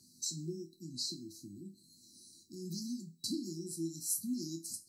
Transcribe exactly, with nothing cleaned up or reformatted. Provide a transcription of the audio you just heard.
Smoke in sulfur. Real pills with snakes.